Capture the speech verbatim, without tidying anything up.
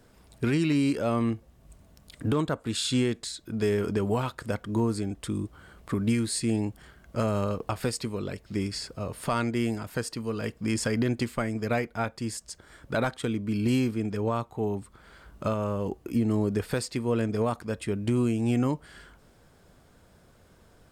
really um, don't appreciate the the work that goes into producing uh, a festival like this, uh, funding a festival like this, identifying the right artists that actually believe in the work of, uh, you know, the festival and the work that you're doing, you know.